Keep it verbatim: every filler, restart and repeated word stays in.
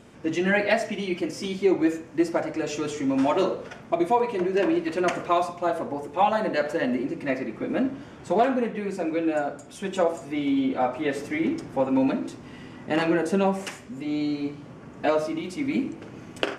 the generic S P D you can see here with this particular Shure Streamer model. But before we can do that, we need to turn off the power supply for both the power line adapter and the interconnected equipment. So what I'm going to do is I'm going to switch off the uh, P S three for the moment, and I'm going to turn off the L C D T V.